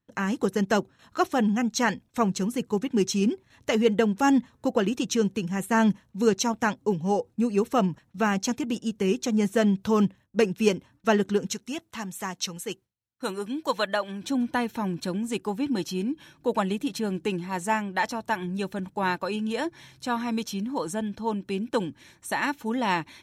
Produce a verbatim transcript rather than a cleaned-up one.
ái của dân tộc, góp phần ngăn chặn phòng chống dịch covid mười chín. Tại huyện Đồng Văn, Cục Quản lý Thị trường tỉnh Hà Giang vừa trao tặng ủng hộ nhu yếu phẩm và trang thiết bị y tế cho nhân dân thôn, bệnh viện và lực lượng trực tiếp tham gia chống dịch. Hưởng ứng cuộc vận động chung tay phòng chống dịch covid mười chín, Cục Quản lý Thị trường tỉnh Hà Giang đã trao tặng nhiều phần quà có ý nghĩa cho hai mươi chín hộ dân thôn Pến Tùng, xã Phú Là